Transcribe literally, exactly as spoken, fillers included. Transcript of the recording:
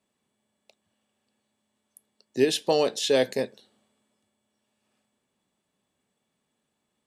This point second